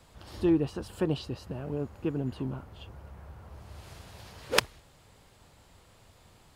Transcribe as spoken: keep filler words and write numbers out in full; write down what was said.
Let's do this, let's finish this now, we're giving them too much.